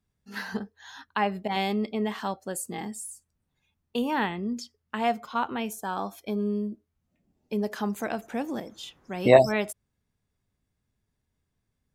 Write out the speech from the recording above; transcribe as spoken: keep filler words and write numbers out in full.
I've been in the helplessness, and I have caught myself in in the comfort of privilege, right? Yeah. Where it's